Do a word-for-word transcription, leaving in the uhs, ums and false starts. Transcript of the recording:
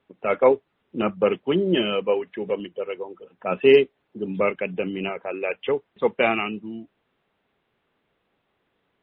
ታውቀው ነበርኩኝ በውጭው በሚደረገው እንቅስቃሴ ግንባር ቀደም ሚና ካላቸው ኢትዮጵያውያን አንዱ